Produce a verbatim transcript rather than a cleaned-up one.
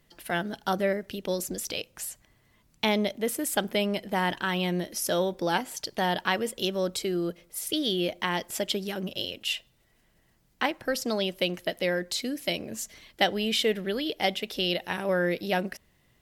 from other people's mistakes. And this is something that I am so blessed that I was able to see at such a young age. I personally think that there are two things that we should really educate our young